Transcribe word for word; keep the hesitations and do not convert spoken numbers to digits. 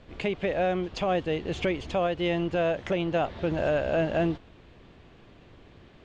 keep it um, tidy, the streets tidy and uh, cleaned up, and, uh, and